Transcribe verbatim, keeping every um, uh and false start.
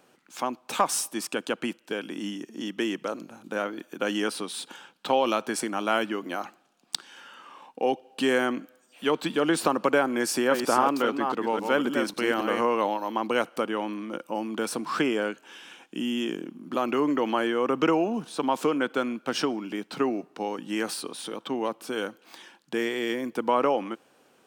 fantastiska kapitel i, i Bibeln där, där Jesus talar till sina lärjungar. Och eh, jag, jag lyssnade på Dennis i efterhand och jag tyckte det var väldigt inspirerande att höra honom. Han berättade om, om det som sker i, bland ungdomar i Örebro som har funnit en personlig tro på Jesus. Jag tror att eh, det är inte bara dem.